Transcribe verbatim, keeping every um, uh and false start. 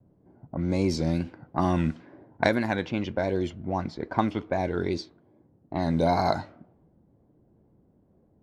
amazing. Um, I haven't had to change the batteries once. It comes with batteries, and uh,